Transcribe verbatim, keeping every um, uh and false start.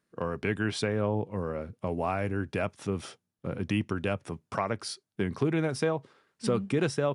or a bigger sale or a, a wider depth of, a deeper depth of products included in that sale. So mm-hmm. get a sale